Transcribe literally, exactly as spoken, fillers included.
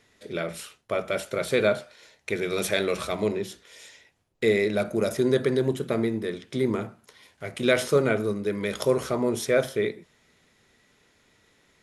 y las patas traseras, que es de donde salen los jamones. Eh, la curación depende mucho también del clima. Aquí las zonas donde mejor jamón se hace